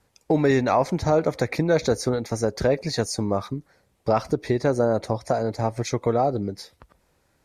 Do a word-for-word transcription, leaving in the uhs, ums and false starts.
Um ihr den Aufenthalt auf der Kinderstation etwas erträglicher zu machen, brachte Peter seiner Tochter eine Tafel Schokolade mit.